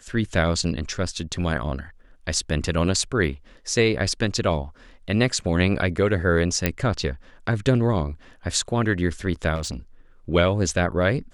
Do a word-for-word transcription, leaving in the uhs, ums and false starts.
three thousand entrusted to my honor. I spent it on a spree. Say I spent it all. And next morning I go to her and say, Katya, I've done wrong. I've squandered your three thousand. Well, is that right?